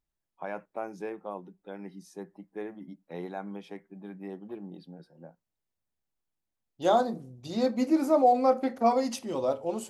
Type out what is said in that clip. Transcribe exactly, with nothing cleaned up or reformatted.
hayattan zevk aldıklarını hissettikleri bir eğlenme şeklidir diyebilir miyiz mesela? Yani diyebiliriz ama onlar pek kahve içmiyorlar. Onu